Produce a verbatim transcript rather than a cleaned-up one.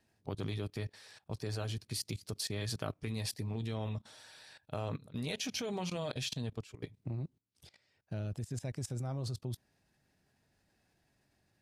podeliť o tie, o tie zážitky z týchto ciest a priniesť tým ľuďom um, niečo, čo možno ešte nepočuli. Mm-hmm. Uh, ty ste sa, keď sa známil so spolu